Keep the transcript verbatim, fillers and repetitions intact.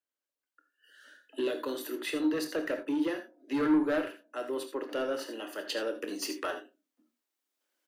La construcción de esta capilla dio lugar a dos portadas en la fachada principal.